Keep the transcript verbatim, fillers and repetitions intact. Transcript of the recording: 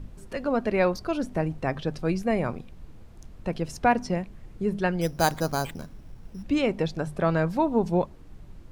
Z tego materiału skorzystali także Twoi znajomi. Takie wsparcie jest dla mnie bardzo ważne. Wbijaj też na stronę w w w